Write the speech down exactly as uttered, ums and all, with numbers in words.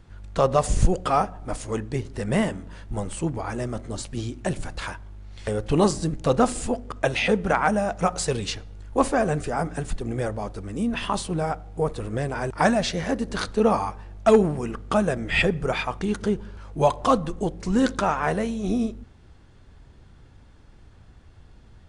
تدفق مفعول به تمام منصوب وعلامة نصبه الفتحة. تنظم تدفق الحبر على رأس الريشة. وفعلا في عام ألف وثمانمائة وأربعة وثمانين حصل ووترمان على شهادة اختراع أول قلم حبر حقيقي، وقد أطلق عليه